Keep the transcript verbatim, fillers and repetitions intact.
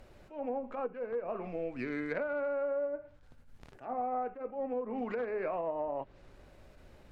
Oh mon cadet, allons mon vieux, t'as de beaux mots roulés,